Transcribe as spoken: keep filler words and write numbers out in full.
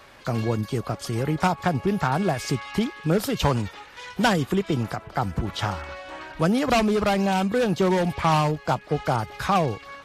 กังวลเกี่ยวกับเสรีภาพขั้นพื้นฐานและสิทธิมนุษยชนในฟิลิปปินส์กับกัมพูชาวันนี้เรามีรายงานเรื่องเจอโรมพาวกับโอกาสเข้า